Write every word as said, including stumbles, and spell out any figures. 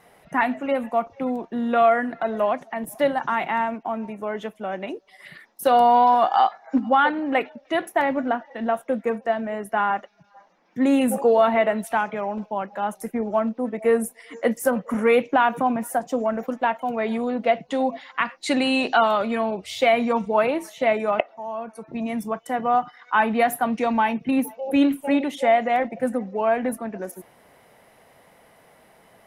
thankfully, I've got to learn a lot, and still I am on the verge of learning. So uh, one like tips that I would love to, love to give them is that please go ahead and start your own podcast if you want to, because it's a great platform. It's such a wonderful platform where you will get to actually, uh, you know, share your voice, share your thoughts, opinions, whatever ideas come to your mind. Please feel free to share there, because the world is going to listen.